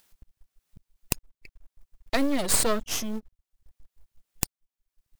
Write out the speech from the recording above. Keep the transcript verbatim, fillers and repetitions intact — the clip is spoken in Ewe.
Enye sɔtsu.